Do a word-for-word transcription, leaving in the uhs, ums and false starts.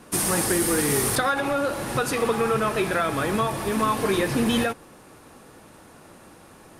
It's my favorite. Tsaka alam mo, pansin ko pag nunood ng K-drama, yung mga, yung mga Koreans, hindi lang